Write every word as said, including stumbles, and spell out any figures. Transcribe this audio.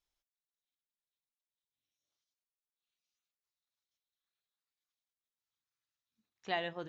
Claro, es